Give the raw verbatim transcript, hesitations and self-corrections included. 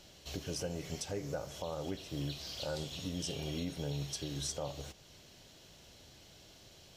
because then you can take that fire with you and use it in the evening to start the